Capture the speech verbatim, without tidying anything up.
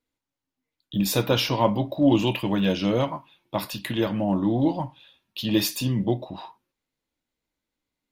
Il s'attachera beaucoup aux autres voyageurs, particulièrement Lourd, qu'il estime beaucoup.